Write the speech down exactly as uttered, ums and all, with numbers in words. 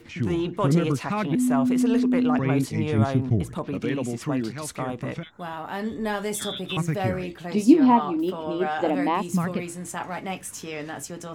Sure. The body Remember, attacking itself. It's a little bit like motor neurone is probably the easiest way to describe it. Wow, and now this topic is very close to your heart for uh, a very beautiful reason sat right next to you, and that's your daughter.